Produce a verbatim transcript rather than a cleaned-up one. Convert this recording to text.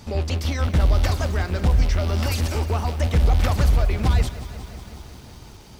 Multi-tiered power telegram, the movie trailer leaked. Well, how they give up your best buddy, my